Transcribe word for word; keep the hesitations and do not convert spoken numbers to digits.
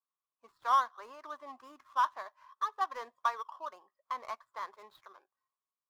Historically, it was indeed flatter, as evidenced by recordings and extant instruments.